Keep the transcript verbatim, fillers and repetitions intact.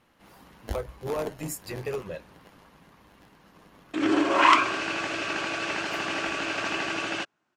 But who are these gentlemen?